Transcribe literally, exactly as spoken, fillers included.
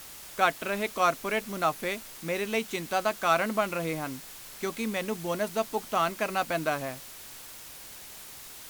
ਘਟ ਰਹੇ ਕਾਰਪੋਰੇਟ ਮੁਨਾਫ਼ੇ ਮੇਰੇ ਲਈ ਚਿੰਤਾ ਦਾ ਕਾਰਨ ਬਣ ਰਹੇ ਹਨ ਕਿਉਂਕਿ ਮੈਨੂੰ ਬੋਨਸ ਦਾ ਭੁਗਤਾਨ ਕਰਨਾ ਪੈਂਦਾ ਹੈ।